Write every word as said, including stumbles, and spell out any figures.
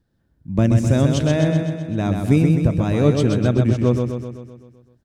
בניסיון שלהם להבין את הבעיות של ה-דאבליו שלוש